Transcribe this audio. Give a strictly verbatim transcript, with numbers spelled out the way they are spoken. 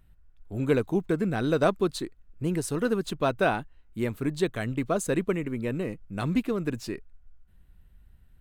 உங்கள கூப்பிட்டது நல்லதா போச்சு. நீங்க சொல்றத வச்சு பாத்தா என் ஃபிரிட்ஜ கண்டிப்பா சரி பண்ணிடுவீங்கன்னு நம்பிக்கை வந்துருச்சு.